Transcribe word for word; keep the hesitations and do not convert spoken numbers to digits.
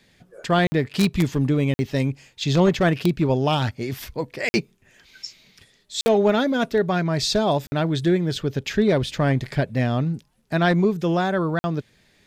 trying to keep you from doing anything. She's only trying to keep you alive, okay? So when I'm out there by myself, and I was doing this with a tree I was trying to cut down, and I moved the ladder around the